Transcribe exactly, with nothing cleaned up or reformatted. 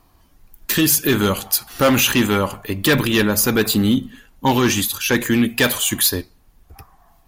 Chris Evert, Pam Shriver et Gabriela Sabatini enregistrent chacune quatre succès.